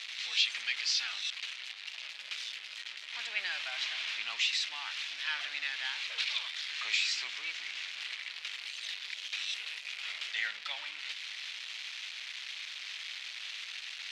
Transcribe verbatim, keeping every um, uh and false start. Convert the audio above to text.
before she can make a sound. What do we know about her? We know she's smart. And how do we know that? Because she's still breathing. They are going